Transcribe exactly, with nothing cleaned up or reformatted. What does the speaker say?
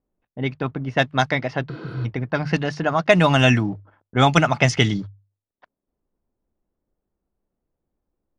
Jadi kita pergi sat, makan kat satu, kita tengah sedap-sedap makan, diorang lalu. Diorang pun nak makan sekali.